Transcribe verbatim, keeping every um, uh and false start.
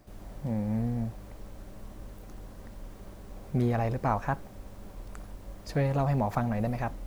อืมมีอะไรหรือเปล่าครับช่วยเล่าให้หมอฟังหน่อยได้ไหมครับ